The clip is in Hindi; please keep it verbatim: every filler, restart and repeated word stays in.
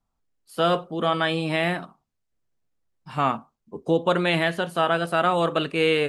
सब पुराना ही है। हाँ, कॉपर में है सर सारा का सारा, और बल्कि